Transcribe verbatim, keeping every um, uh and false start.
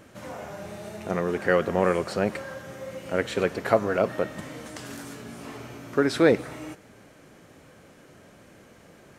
I don't really care what the motor looks like. I'd actually like to cover it up, but pretty sweet.